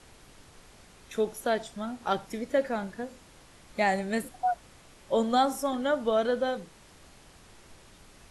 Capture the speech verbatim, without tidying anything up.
Çok saçma. Aktivite kanka. Yani mesela ondan sonra bu arada